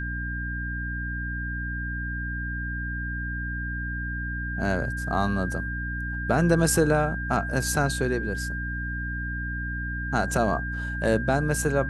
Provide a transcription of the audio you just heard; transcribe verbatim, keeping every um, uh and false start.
Evet, anladım. Ben de mesela ha, e, sen söyleyebilirsin. Ha, tamam. Ee, ben mesela